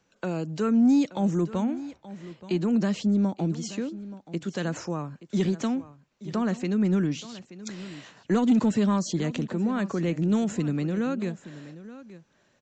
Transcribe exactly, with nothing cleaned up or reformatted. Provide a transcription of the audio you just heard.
euh, d'omni-enveloppant et donc d'infiniment ambitieux et tout à la fois irritant dans la phénoménologie. Lors d'une conférence il y a quelques mois, un collègue non phénoménologue